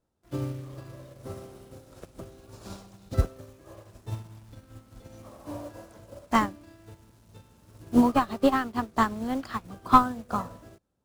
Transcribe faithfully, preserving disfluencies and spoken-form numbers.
แต่มุกอยากให้พี่อาร์มทำตามเงื่อนไขมุกข้อหนึ่งก่อน